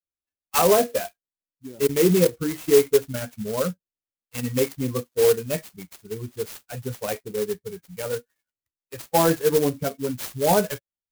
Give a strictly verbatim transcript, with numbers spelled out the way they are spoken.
I like that. Yeah. It made me appreciate this match more, and it makes me look forward to next week. Because it was just, I just like the way they put it together. As far as everyone kept, when Swann,